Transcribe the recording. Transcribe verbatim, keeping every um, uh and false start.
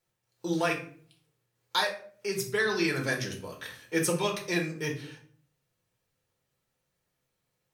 like, I it's barely an Avengers book. It's a book in... It,